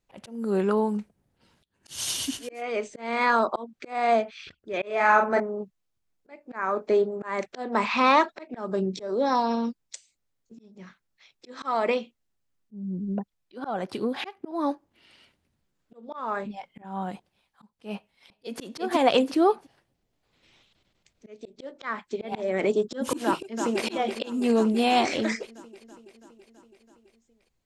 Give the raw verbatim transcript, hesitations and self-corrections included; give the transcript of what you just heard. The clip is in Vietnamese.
Ở trong người luôn. Ghê vậy sao? Ok. Vậy à, mình bắt đầu tìm bài tên bài hát, bắt đầu bằng chữ ờ, cái gì nhỉ? Chữ hờ đi. Ừ, chữ H là chữ H đúng không? Đúng rồi. Dạ rồi. Ok. Vậy chị trước hay là em trước? Để chị trước nha, chị ra Dạ. đề mà để chị trước cũng được. Em suy nghĩ đây. Em nhường nha. Em